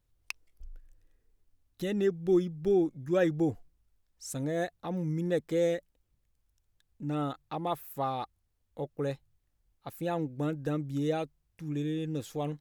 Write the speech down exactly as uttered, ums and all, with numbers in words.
Kene bo ibo jua ibo sanga amu mineke na ama fa okle afi angban dan bie atulele no suan